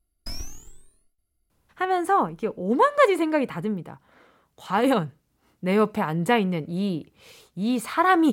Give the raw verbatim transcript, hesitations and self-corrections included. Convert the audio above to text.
하면서 이게 오만 가지 생각이 다 듭니다. 과연 내 옆에 앉아있는 이, 이 사람이